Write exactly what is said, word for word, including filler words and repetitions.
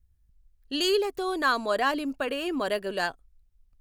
లీలతో నా మొఱాలింపడే మొఱగుల